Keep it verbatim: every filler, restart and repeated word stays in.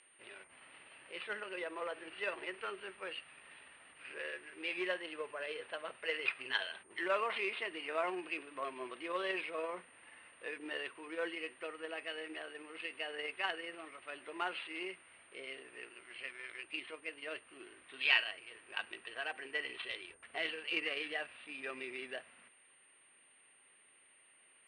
Eso es lo que llamó la atención. Entonces, pues, eh, mi vida derivó para ahí, estaba predestinada. Luego sí, se derivaron, por motivo de eso, eh, me descubrió el director de la Academia de Música de Cádiz, don Rafael Tomasi, eh, se quiso que yo estudiara y empezara a aprender en serio. Eso, y de ahí ya siguió mi vida.